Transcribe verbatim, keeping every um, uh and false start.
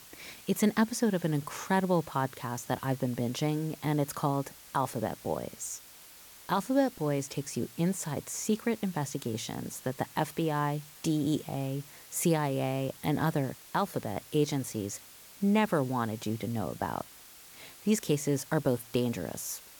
It's an episode of an incredible podcast that I've been binging, and it's called Alphabet Boys. Alphabet Boys takes you inside secret investigations that the F B I, D E A, C I A, and other alphabet agencies never wanted you to know about. These cases are both dangerous,